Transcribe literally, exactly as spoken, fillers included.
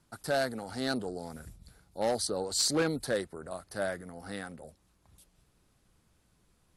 octagonal handle on it. Also a slim tapered octagonal handle.